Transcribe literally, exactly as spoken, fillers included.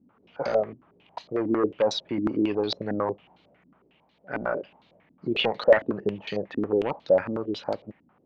um, the weird best PvE. There's no, uh, you can't craft an enchant evil. What the hell just happened?